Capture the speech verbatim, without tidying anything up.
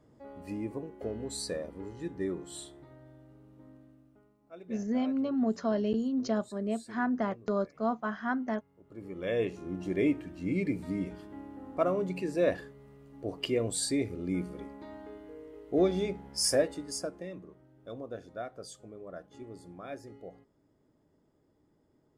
vivam como servos de Deus. ضمن مطالعه این جوانب هم در دادگاه و هم در o privilégio e o direito de ir e vir para onde quiser, porque é um ser livre. Hoje, sete de setembro, é uma das datas comemorativas mais importantes.